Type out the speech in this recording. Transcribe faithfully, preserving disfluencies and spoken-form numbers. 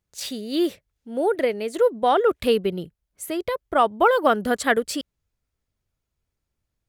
ଛିଃ, ମୁଁ ଡ୍ରେନେଜ୍‌ରୁ ବଲ୍ ଉଠେଇବିନି । ସେଇଟା ପ୍ରବଳ ଗନ୍ଧ ଛାଡ଼ୁଛି ।